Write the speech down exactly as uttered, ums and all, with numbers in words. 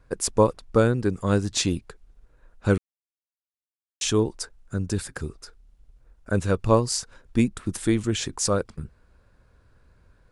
A spot burned in either cheek, her short and difficult, and her pulse beat with feverish excitement.